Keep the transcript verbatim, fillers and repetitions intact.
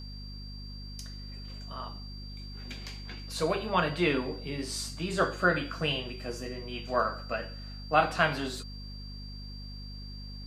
Um, so what you want to do is, these are pretty clean because they didn't need work, but a lot of times there's